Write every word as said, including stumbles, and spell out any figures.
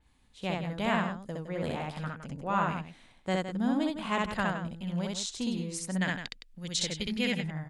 She had no doubt, though really I cannot think why, that the moment had come in which to use the nut which had been given her.